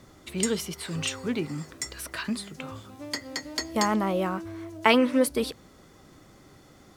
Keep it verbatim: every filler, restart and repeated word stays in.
Schwierig, sich zu entschuldigen. Das kannst du doch. Ja, naja. Eigentlich müsste ich